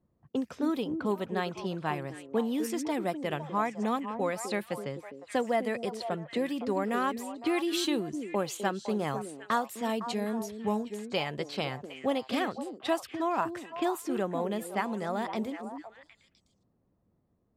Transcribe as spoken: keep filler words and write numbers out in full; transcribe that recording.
including COVID nineteen virus, when use is directed on hard, non-porous surfaces. So whether it's from dirty doorknobs, dirty shoes, or something else, outside germs won't stand a chance. When it counts, trust Clorox. Kill Pseudomonas, Salmonella, and...